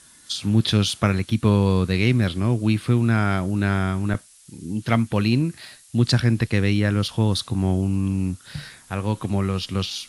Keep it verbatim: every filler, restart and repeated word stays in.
muchos para el equipo de gamers, ¿no? Wii fue una, una, una, un trampolín, mucha gente que veía los juegos como un algo como los, los